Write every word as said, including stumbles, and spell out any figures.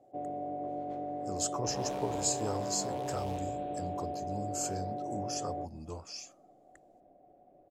Els cossos policials, en canvi, en continuen fent ús abundós.